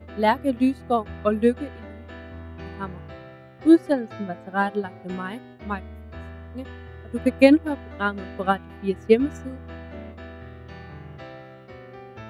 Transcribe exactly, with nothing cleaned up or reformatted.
Lærke Lysgaard og Lykke i Hammer. Udsendelsen var tilrettelagt af mig, Maj, og du kan genhøre programmet på Radio fires hjemmeside